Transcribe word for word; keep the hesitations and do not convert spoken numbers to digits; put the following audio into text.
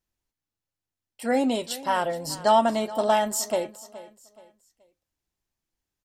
Drainage patterns dominate the landscape.